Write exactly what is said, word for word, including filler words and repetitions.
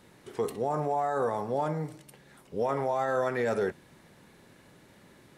Put one wire on one, one wire on the other.